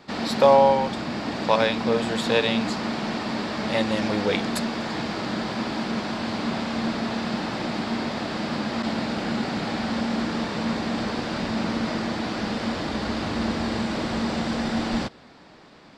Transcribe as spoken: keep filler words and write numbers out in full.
Installed, apply enclosure settings, and then we wait.